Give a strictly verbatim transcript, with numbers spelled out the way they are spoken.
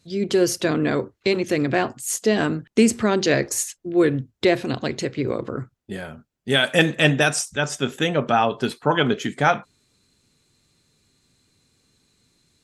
you just don't know anything about STEM, these projects would definitely tip you over. Yeah. Yeah. And and that's that's the thing about this program that you've got.